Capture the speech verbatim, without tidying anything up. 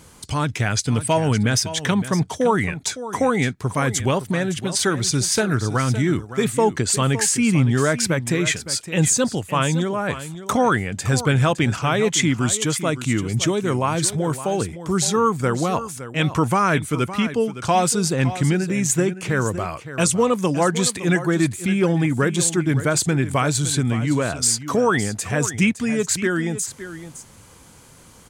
Podcast and the following message come from Corient. Corient provides wealth management services centered around you. They focus on exceeding your expectations and simplifying your life. Corient has been helping high achievers just like you enjoy their lives more fully, preserve their wealth, and provide for the people, causes, and communities they care about. As one of the largest integrated fee-only registered investment advisors in the U S, Corient has deeply experienced